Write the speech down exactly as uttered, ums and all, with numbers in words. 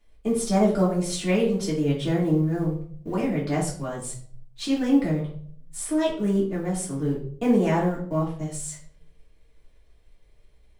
Instead of going straight into the adjourning room where a desk was, she lingered, slightly irresolute, in the outer office.